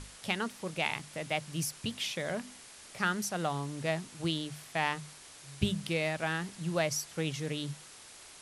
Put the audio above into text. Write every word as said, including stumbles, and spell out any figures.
cannot forget that this picture comes along with uh, bigger uh, U S Treasury